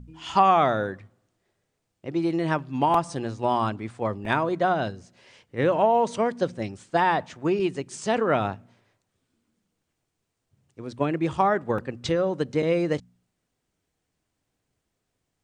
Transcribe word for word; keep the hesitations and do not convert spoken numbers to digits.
hard. Maybe he didn't have moss in his lawn before. Now he does. All sorts of things, thatch, weeds, et cetera. It was going to be hard work until the day that